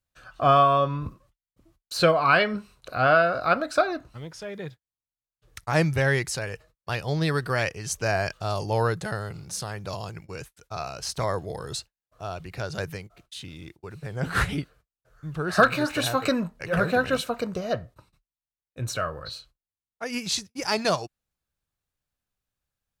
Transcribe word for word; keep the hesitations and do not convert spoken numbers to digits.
Um, so I'm uh, I'm excited. I'm excited. I'm very excited. My only regret is that uh, Laura Dern signed on with uh, Star Wars uh, because I think she would have been a great person. Her character's fucking. A, a her character's fucking dead in Star Wars. Uh, she, yeah, I know.